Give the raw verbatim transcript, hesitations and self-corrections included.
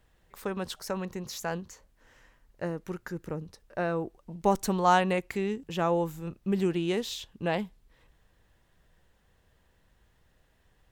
que foi uma discussão muito interessante, uh, porque, pronto, o uh, bottom line é que já houve melhorias, não é?